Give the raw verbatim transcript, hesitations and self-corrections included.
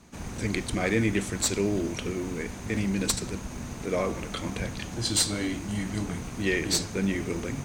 I think it's made any difference at all to any minister that, that I want to contact. This is the new building? Yes, yeah. The new building.